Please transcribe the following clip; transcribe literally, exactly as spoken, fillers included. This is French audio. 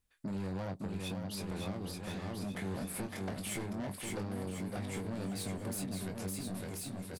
Mais euh, voilà, pour les films, c'est pas grave, c'est pas grave. Donc euh, en fait, actuellement, actuellement, actuellement, la mission impossible, en fait, en fait.